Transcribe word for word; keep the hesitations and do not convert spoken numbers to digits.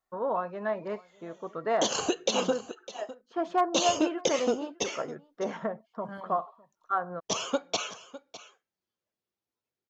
をあげないでっていうことで、しゃしゃみあげるからねとか言って、なんか、あの、